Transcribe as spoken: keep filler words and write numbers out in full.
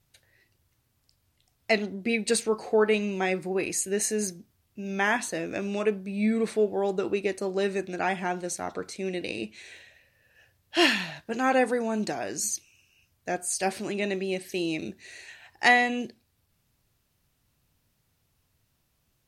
and be just recording my voice. This is massive, and what a beautiful world that we get to live in, that I have this opportunity. But not everyone does. That's definitely going to be a theme. And